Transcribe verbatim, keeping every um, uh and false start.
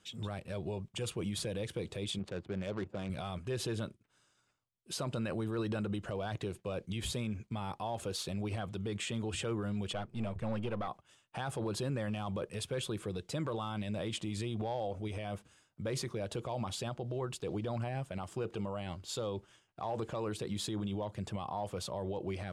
Right. Uh, well, just what you said, expectations has been everything. Um, this isn't something that we've really done to be proactive, but you've seen my office, and we have the big shingle showroom, which I, you know, can only get about half of what's in there now. But especially for the Timberline and the H D Z wall, we have basically I took all my sample boards that we don't have, and I flipped them around. So all the colors that you see when you walk into my office are what we have